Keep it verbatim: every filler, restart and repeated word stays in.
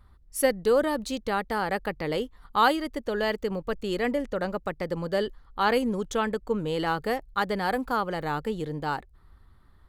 Sir Dorabji Tata அறக்கட்டளை ஆயிரத்து தொள்ளாயிரத்து முப்பத்தி இரண்டில் தொடங்கப்பட்டது முதல் அரை நூற்றாண்டுக்கும் மேலாக அதன் அறங்காவலராக இருந்தார்.